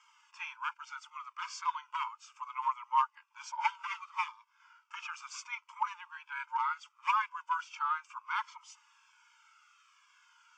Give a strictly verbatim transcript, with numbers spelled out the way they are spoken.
represents one of the best-selling boats for the northern market. This all-welded hull features a steep twenty degree dead rise, wide reverse chines for maximum